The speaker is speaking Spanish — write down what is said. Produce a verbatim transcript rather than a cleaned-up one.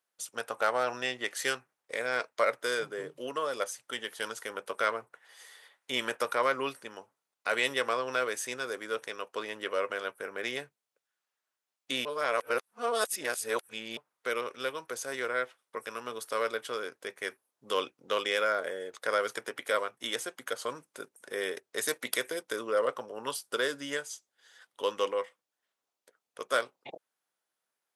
me tocaba una inyección. Era parte de Ujú. uno de las cinco inyecciones que me tocaban, y me tocaba el último. Habían llamado a una vecina debido a que no podían llevarme a la enfermería. Y claro, pero no hacía hace frío, pero luego empecé a llorar porque no me gustaba el hecho de, de que dol- doliera eh, cada vez que te picaban. Y ese picazón, te- eh, ese piquete te duraba como unos tres días con dolor. Total.